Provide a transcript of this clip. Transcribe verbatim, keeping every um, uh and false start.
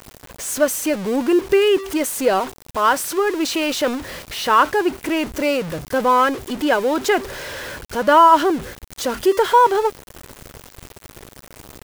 स्वस्य Google pay इत्यस्य password विशेषं शाकविक्रेत्रे दत्तवान् इति अवोचत् तदा अहं चकितः अभवम्।